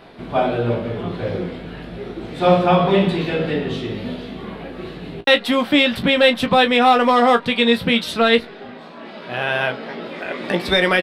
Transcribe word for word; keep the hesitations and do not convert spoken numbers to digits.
Paalala pe khayr. So tá buinte gan den sin. Due field to be mentioned by Micheál Ó Muircheartaigh in his speech tonight. Uh, thanks very much.